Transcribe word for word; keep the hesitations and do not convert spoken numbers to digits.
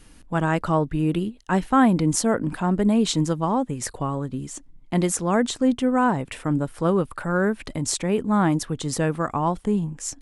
What I call beauty, I find in certain combinations of all these qualities, and is largely derived from the flow of curved and straight lines which is over all things.